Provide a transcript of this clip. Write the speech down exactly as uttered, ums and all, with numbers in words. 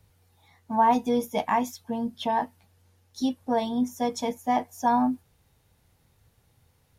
Why does the ice cream truck keep playing such a sad song?